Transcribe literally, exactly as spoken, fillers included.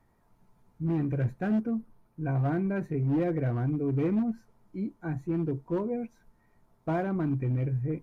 Mientras tanto, la banda seguía grabando demos y haciendo covers para mantenerse